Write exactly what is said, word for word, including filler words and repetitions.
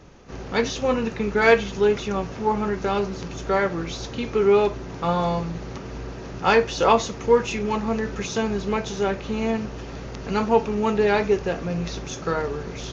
I just wanted to congratulate you on four hundred thousand subscribers. Keep it up. Um, I, I'll support you one hundred percent as much as I can, and I'm hoping one day I get that many subscribers.